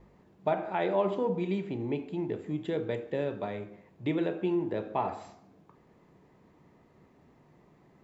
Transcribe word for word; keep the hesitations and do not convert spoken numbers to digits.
But I also believe in making the future better by developing the past.